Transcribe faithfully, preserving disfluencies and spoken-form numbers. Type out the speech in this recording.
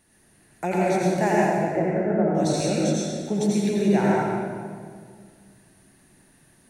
El resultat d'aquestes avaluacions constituirà